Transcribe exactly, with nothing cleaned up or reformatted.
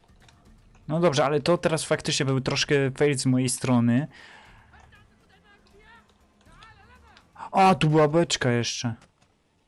No dobrze, ale to teraz faktycznie był troszkę fail z mojej strony. A, tu była beczka jeszcze.